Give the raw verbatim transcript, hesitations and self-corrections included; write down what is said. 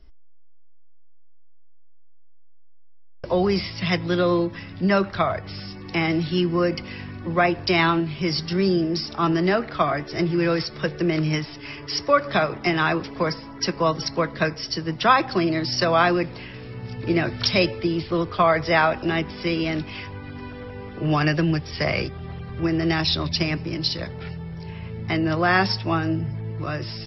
Always had little note cards, and he would write down his dreams on the note cards, and he would always put them in his sport coat. And I, of course, took all the sport coats to the dry cleaners, so I would, you know, take these little cards out, and I'd see, and one of them would say, win the national championship. And the last one was